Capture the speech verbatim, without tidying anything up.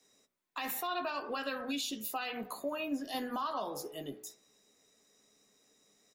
I thought about whether we should find coins and models in it.